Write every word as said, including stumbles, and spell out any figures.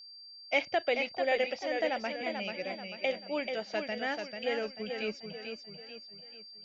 Esta película representa la magia negra, el culto a Satanás y el ocultismo.